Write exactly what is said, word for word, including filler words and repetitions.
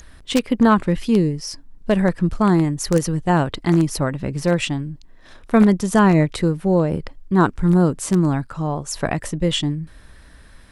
She could not refuse, but her compliance was without any sort of exertion, from a desire to avoid, not promote similar calls for exhibition.